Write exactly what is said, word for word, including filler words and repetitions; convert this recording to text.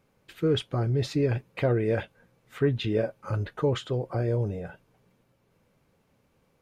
First by Mysia, Caria, Phrygia and coastal Ionia.